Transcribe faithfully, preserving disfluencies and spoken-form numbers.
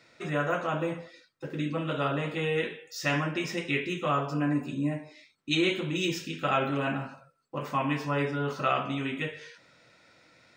ज़्यादा कॉलें तकरीबन लगा लें कि सेवेंटी से एटी कॉल्स मैंने की हैं, एक भी इसकी कॉल जो है ना परफॉर्मेंस वाइज ख़राब नहीं हुई कि